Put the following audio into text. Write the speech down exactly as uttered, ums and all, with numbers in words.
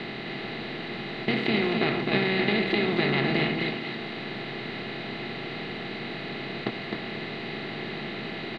ได้ฟีลแบบเออได้ฟีลแบบนั้นเลย